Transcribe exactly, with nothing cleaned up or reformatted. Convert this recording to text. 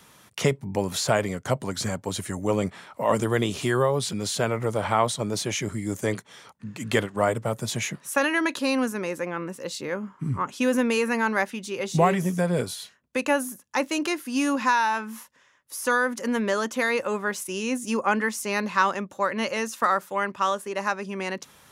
capable of citing a couple examples if you're willing. Are there any heroes in the Senate or the House on this issue who you think get it right about this issue? Senator McCain was amazing on this issue. Hmm. Uh, he was amazing on refugee issues. Why do you think that is? Because I think if you have served in the military overseas, you understand how important it is for our foreign policy to have a humanitarian